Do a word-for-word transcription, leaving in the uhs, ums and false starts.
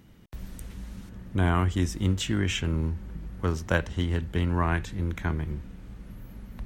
Now his intuition was that he had been right in coming.